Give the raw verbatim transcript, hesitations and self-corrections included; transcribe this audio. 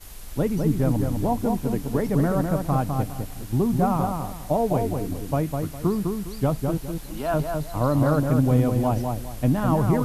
Ladies and gentlemen, welcome to the Great America Podcast. Blue Dog, always in the fight for truth, justice, yes, our American way of life. And now, here